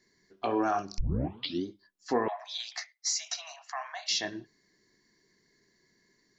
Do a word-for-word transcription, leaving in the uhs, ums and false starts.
around for a week seeking information.